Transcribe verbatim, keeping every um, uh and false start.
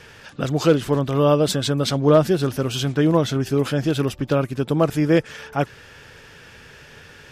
Las mujeres fueron trasladadas en sendas ambulancias del cero sesenta y uno al servicio de urgencias del Hospital Arquitecto Marcide. A